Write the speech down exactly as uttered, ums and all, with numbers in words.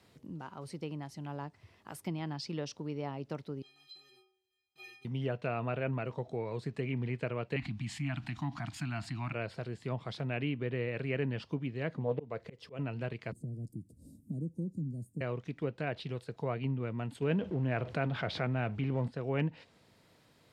ba, Auzitegi Nazionalak azkenean asilo eskubidea aitortu ditu. bi mila hamarrean Marokoko auzitegi militar batek biziarteko kartzela zigorra ezarri zion Hasanari bere herriaren eskubideak modu baketsuan aldarrikatzeagatik. Marokok gaztea aurkitu eta atxilotzeko agindua eman zuen, une hartan Hasana Bilbon zegoen